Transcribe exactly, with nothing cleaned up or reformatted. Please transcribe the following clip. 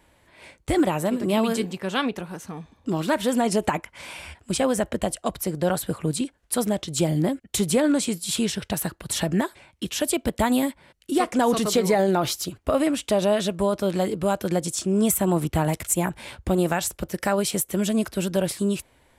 Tym razem takimi miały... dziennikarzami trochę są. Można przyznać, że tak. Musiały zapytać obcych dorosłych ludzi, co znaczy dzielny, czy dzielność jest w dzisiejszych czasach potrzebna? I trzecie pytanie, jak co, nauczyć co się było? dzielności? Powiem szczerze, że było to dla, była to dla dzieci niesamowita lekcja, ponieważ spotykały się z tym, że niektórzy dorośli nie